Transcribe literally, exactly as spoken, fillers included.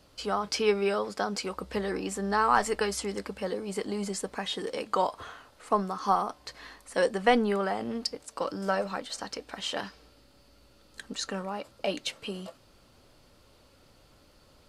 your arterioles down to your capillaries, and now as it goes through the capillaries it loses the pressure that it got from the heart. So at the venule end it's got low hydrostatic pressure. I'm just going to write H P.